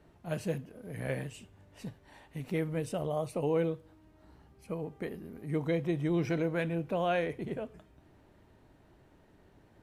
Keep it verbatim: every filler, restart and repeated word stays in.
I said, yes. He gave me some last oil. So you get it usually when you die.